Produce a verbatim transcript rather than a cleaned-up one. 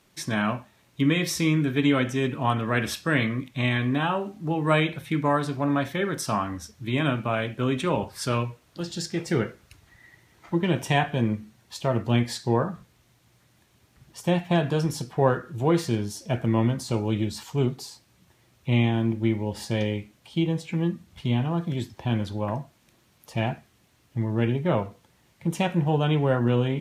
Now, you may have seen the video I did on The Rite of Spring, and now we'll write a few bars of one of my favorite songs, Vienna by Billy Joel. So let's just get to it. We're going to tap and start a blank score. StaffPad doesn't support voices at the moment, so we'll use flutes. And we will say keyed instrument, piano. I can use the pen as well. Tap, and we're ready to go. You can tap and hold anywhere really.